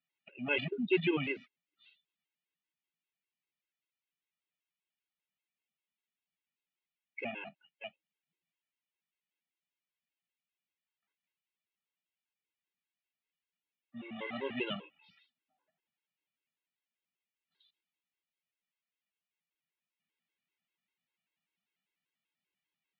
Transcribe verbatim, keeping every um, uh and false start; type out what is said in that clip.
Imagina no dia de hoje. Cara. Não, não ouvi não.